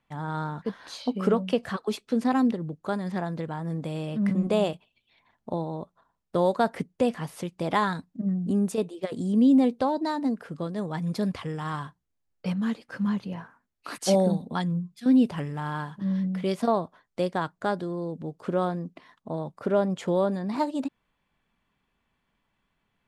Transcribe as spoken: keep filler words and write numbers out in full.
야, 어, 그치. 그렇게 가고 싶은 사람들 못 가는 사람들 많은데, 음, 근데, 어, 너가 그때 갔을 때랑, 음. 이제 네가 이민을 떠나는 그거는 완전 달라. 내 말이 그 말이야. 지금. 어, 완전히 달라. 음, 그래서 내가 아까도 뭐 그런, 어, 그런 조언은 하긴